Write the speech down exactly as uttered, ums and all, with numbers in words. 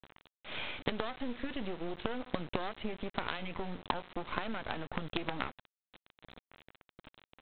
Denn dorthin führte die Route und dort hielt die Vereinigung Aufbruch Heimat eine Kundgebung ab.